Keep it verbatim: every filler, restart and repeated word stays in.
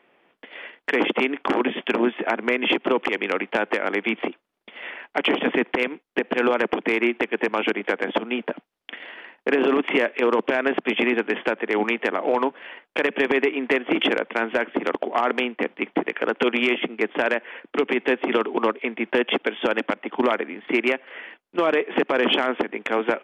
creștini, curzi, druzi, armeni și propria minoritate a leviții. Aceștia se tem de preluarea puterii de către majoritatea sunită. Rezoluția europeană sprijinită de Statele Unite la ONU, care prevede interzicerea tranzacțiilor cu arme, interdicții de călătorie și înghețarea proprietăților unor entități și persoane particulare din Siria, nu are, se pare, șanse din cauza